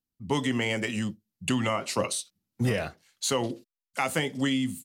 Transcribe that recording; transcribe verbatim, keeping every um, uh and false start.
boogeyman that you do not trust. Yeah. So I think we've